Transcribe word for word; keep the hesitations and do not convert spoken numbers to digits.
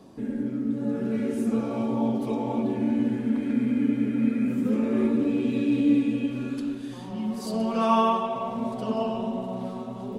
Ils sont là pourtant,